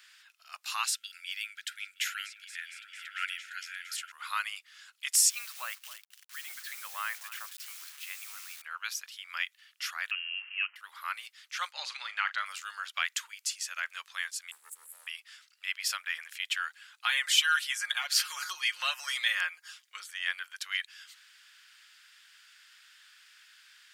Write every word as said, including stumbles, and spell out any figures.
a possible meeting between Trump and the Iranian president, Mister Rouhani. It seemed like, reading between the lines, that Trump's team was genuinely nervous that he might try to meet Rouhani. Trump ultimately knocked down those rumors by tweets. He said, I have no plans to meet Rouhani, maybe someday in the future. I am sure he's an absolutely lovely man, was the end of the tweet.